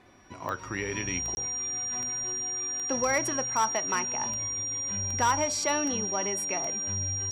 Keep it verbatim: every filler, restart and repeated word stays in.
are created equal. The words of the prophet Micah. God has shown you what is good.